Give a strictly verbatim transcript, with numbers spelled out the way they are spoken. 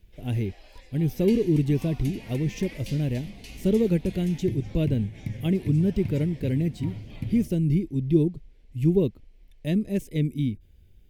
आहे आणि सौर ऊर्जेसाठी आवश्यक असणाऱ्या सर्व घटकांचे उत्पादन आणि उन्नतीकरण करण्याची ही संधी उद्योग, युवक, एम एस एम ई